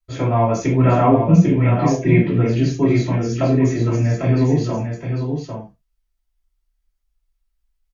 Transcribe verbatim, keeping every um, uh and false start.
Nacional assegurará o cumprimento estrito das disposições estabelecidas nesta Resolução.